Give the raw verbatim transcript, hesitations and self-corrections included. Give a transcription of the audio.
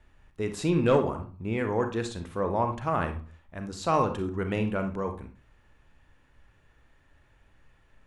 They had seen no one, near or distant, for a long time, and the solitude remained unbroken.